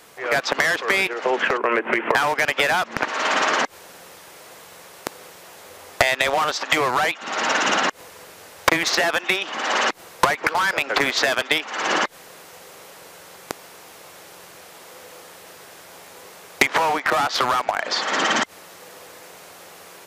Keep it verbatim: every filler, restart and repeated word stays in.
We got some airspeed. Hold short runway three four. Now we're going to get up. And they want us to do a right two seventy, right climbing two seventy. Before we cross the runways.